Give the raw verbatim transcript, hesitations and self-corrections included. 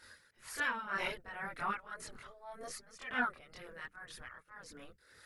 So I had better go at once and call on this Mister Duncan to whom the advertisement refers me,